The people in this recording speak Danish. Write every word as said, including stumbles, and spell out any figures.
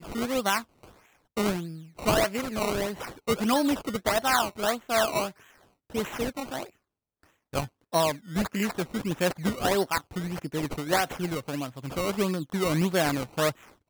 besluttet var. Øhm, hvor jeg vil med økonomiske debatter og glad for at det sætter sig af. Ja, og vi skal lige stå fuldstændig fast. Vi er jo ret politiske begge to. Jeg er tidligere formand for Konservative, du er nuværende for